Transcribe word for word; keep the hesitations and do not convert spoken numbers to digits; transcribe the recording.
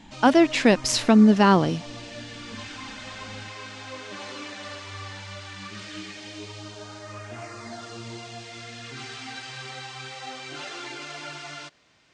Other trips from the valley.